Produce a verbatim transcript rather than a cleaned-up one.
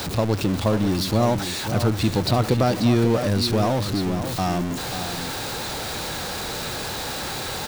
Republican Party as well. I've heard people talk about you as well who um,